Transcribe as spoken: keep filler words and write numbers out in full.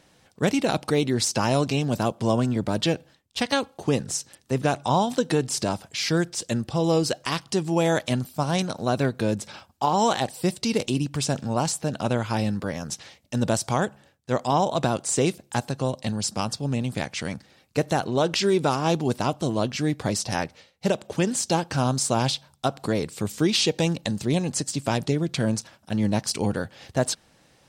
Ready to upgrade your style game without blowing your budget? Check out Quince. They've got all the good stuff, shirts and polos, activewear, and fine leather goods, all at fifty to eighty percent less than other high-end brands. And the best part? They're all about safe, ethical, and responsible manufacturing. Get that luxury vibe without the luxury price tag. Hit up quince.com slash upgrade for free shipping and three sixty-five day returns on your next order. That's